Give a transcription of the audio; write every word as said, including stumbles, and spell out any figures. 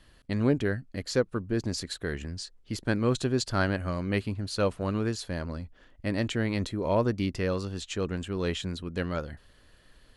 In winter, except for business excursions, he spent most of his time at home making himself one with his family and entering into all the details of his children's relations with their mother.